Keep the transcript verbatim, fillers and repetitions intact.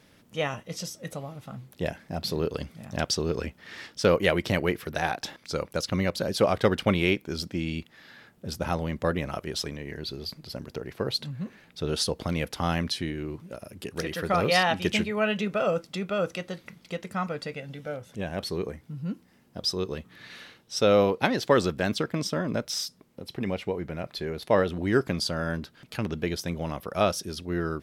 Yeah, it's just, it's a lot of fun. Yeah, absolutely. Yeah. Absolutely. So yeah, we can't wait for that. So that's coming up. So October twenty-eighth is the, is the Halloween party, and obviously New Year's is December thirty-first. Mm-hmm. So there's still plenty of time to uh, get ready get for call. those. Yeah, if get you think your... you want to do both, do both. Get the, get the combo ticket and do both. Yeah, absolutely. Mm-hmm. Absolutely. So, I mean, as far as events are concerned, that's, that's pretty much what we've been up to. As far as we're concerned, kind of the biggest thing going on for us is we're